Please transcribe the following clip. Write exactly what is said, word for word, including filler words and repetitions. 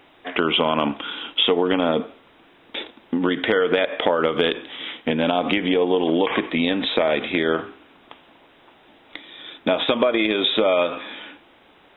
factors on them. So we're going to repair that part of it, and then I'll give you a little look at the inside here. Now somebody has uh,